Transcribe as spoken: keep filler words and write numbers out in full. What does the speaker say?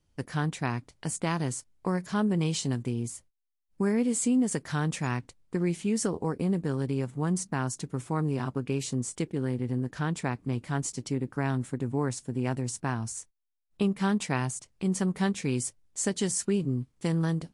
a contract, a status, or a combination of these. Where it is seen as a contract, the refusal or inability of one spouse to perform the obligations stipulated in the contract may constitute a ground for divorce for the other spouse. In contrast, in some countries, such as Sweden, Finland,